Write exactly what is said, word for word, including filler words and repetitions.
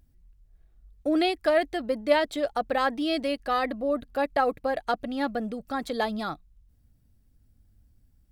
उ'नें करतविद्या च अपराधियें दे cardboard cutout पर अपनियां बंदूकां चलाइयां।